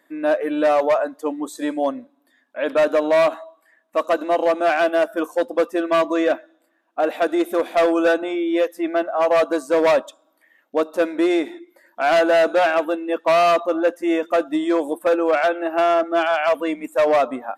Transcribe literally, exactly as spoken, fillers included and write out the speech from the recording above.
إلا وأنتم مسلمون. عباد الله، فقد مر معنا في الخطبة الماضية الحديث حول نية من أراد الزواج، والتنبيه على بعض النقاط التي قد يغفل عنها مع عظيم ثوابها.